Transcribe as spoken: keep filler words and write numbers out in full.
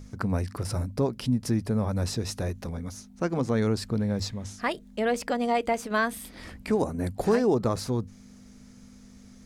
佐久間一子さんと木についての話をしたいと思います。佐久間さん、よろしくお願いします。はい、よろしくお願いいたします。今日はね、声を出そう、はい、